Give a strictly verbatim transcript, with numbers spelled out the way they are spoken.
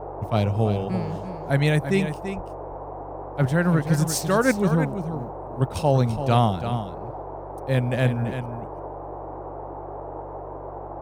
fight a hole. Mm-hmm. I mean, I think, I, mean, I think I'm trying to remember because it started, started with her, with her recalling, recalling Dawn, Dawn. And, and, and, and